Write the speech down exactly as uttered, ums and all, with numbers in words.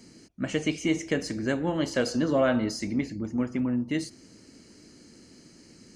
maca tikti tekka-d seg udabu, isers-n iẓuṛan-is segmi tewwi tmurt timulent-is.